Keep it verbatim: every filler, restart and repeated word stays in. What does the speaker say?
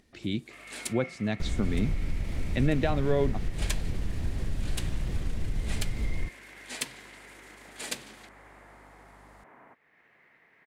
peak. What's next for me? And then down the road,